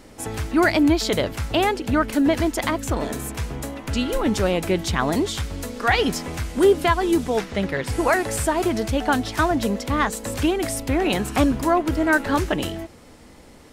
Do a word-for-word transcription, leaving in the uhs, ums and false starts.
your initiative, and your commitment to excellence. Do you enjoy a good challenge? Great! We value bold thinkers who are excited to take on challenging tasks, gain experience, and grow within our company.